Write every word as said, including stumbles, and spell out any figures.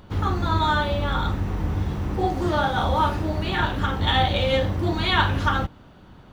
ทำอะไรอ่ะกูเบื่อแล้วอ่ะกูไม่อยากทำ แอร์ เอ กูไม่อยากทำ